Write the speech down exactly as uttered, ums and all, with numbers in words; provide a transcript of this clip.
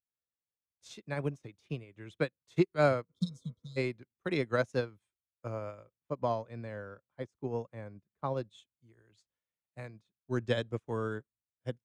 t and I wouldn't say teenagers, but t uh, kids who played pretty aggressive, uh, football in their high school and college years and were dead before had